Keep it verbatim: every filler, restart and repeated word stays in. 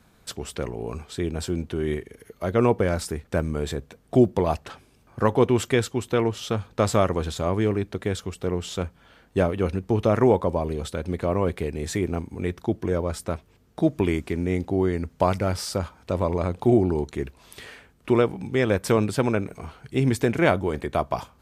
keskusteluun. Siinä syntyi aika nopeasti tämmöiset kuplat rokotuskeskustelussa, tasa-arvoisessa avioliittokeskustelussa. Ja jos nyt puhutaan ruokavaliosta, että mikä on oikein, niin siinä niitä kuplia vasta kupliikin niin kuin padassa tavallaan kuuluukin. Tulee mieleen, että se on semmoinen ihmisten reagointitapa